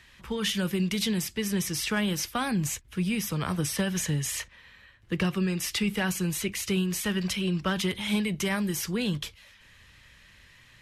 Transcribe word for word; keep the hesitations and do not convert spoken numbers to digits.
a portion of Indigenous Business Australia's funds for use on other services. The government's two thousand sixteen seventeen budget handed down this week